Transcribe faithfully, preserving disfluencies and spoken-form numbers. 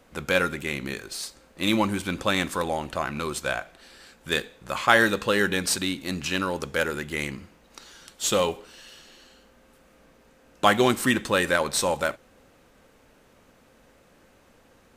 the better the game is. Anyone who's been playing for a long time knows that. That the higher the player density in general, the better the game. So by going free to play, that would solve that.